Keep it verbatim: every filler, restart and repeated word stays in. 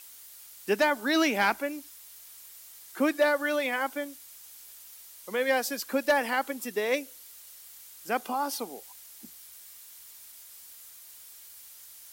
Did that really happen? Could that really happen? Or maybe I says, could that happen today? Is that possible?